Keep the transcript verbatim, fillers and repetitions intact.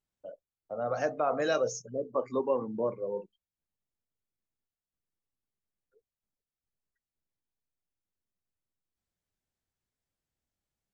انا بحب اعملها بس بحب اطلبها من بره برضه.